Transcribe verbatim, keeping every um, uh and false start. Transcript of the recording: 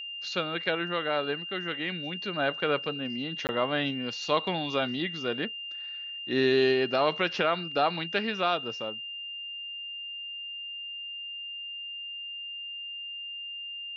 Funcionando, eu quero jogar. Eu lembro que eu joguei muito na época da pandemia, a gente jogava em- só com os amigos ali. E dava pra tirar, dar muita risada, sabe?